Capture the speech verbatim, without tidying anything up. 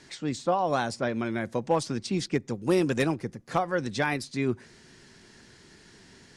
actually saw last night Monday Night Football. So the Chiefs get the win, but they don't get the cover. The Giants do.